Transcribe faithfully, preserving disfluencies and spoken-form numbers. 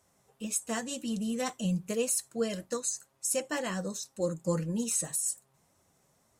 Está dividida en tres puertos separados por cornisas.